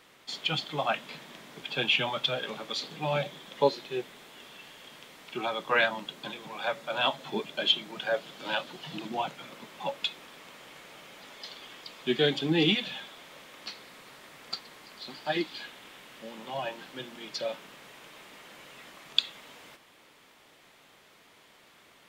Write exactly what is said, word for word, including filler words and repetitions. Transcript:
It's just like the potentiometer. It will have a supply, positive, it will have a ground, and it will have an output as you would have an output from the wiper of a pot. You're going to need some eight or nine millimeter